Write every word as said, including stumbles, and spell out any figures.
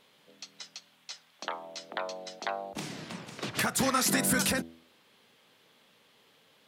Katona steht für Ken.